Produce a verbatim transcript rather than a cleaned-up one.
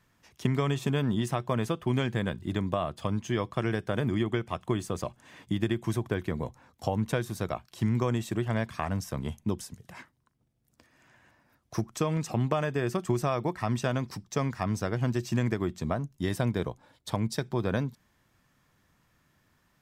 김건희 씨는 이 사건에서 돈을 대는 이른바 전주 역할을 했다는 의혹을 받고 있어서 이들이 구속될 경우 검찰 수사가 김건희 씨로 향할 가능성이 높습니다. 국정 전반에 대해서 조사하고 감시하는 국정감사가 현재 진행되고 있지만 예상대로 정책보다는